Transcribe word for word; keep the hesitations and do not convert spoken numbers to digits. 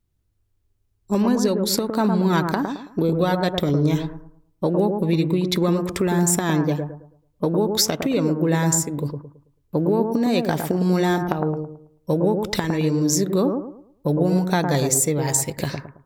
Omwezi ogusooka mu mwaka gwe gwa Gatonnya, ogwokubiri guyitibwa Mukutulansanja, ogwokusatu ye Mugulansigo, ogwokuna ye Kafuumulampawu, ogwokutaano ye Muzigo, ogw'omukaaga ye Ssebaaseka.